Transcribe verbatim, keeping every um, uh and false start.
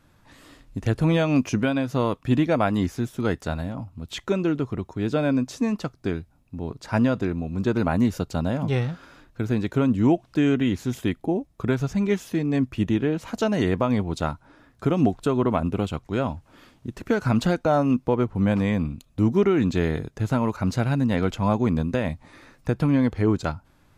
이 대통령 주변에서 비리가 많이 있을 수가 있잖아요. 뭐 측근들도 그렇고 예전에는 친인척들, 뭐 자녀들, 뭐 문제들 많이 있었잖아요. 예. 그래서 이제 그런 유혹들이 있을 수 있고 그래서 생길 수 있는 비리를 사전에 예방해 보자. 그런 목적으로 만들어졌고요. 이 특별감찰관법에 보면은 누구를 이제 대상으로 감찰하느냐 이걸 정하고 있는데 대통령의 배우자,